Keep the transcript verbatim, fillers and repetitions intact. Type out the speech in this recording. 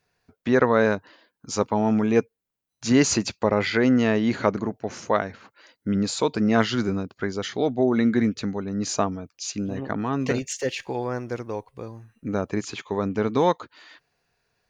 Первое за, по-моему, лет десять поражения их от Group of Five. Миннесота неожиданно это произошло. Боулинг Грин, тем более, не самая сильная Ну, команда. тридцать очковый андердог был. Да, тридцать очковый андердог.